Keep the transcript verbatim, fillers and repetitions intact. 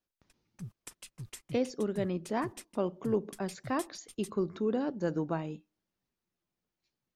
És organitzat pel Club Escacs i Cultura de Dubai.